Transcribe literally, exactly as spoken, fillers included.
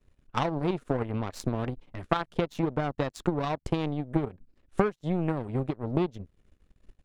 I'll lay for you, my smarty, and if I catch you about that school, I'll tan you good. First you know you'll get religion.